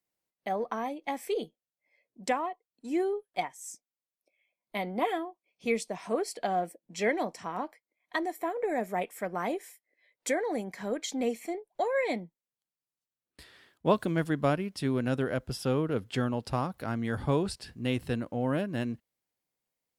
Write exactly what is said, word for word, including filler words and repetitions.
L I F E, dot U S. And now, here's the host of Journal Talk and the founder of Write for Life, journaling coach Nathan Oren. Welcome, everybody, to another episode of Journal Talk. I'm your host, Nathan Oren, and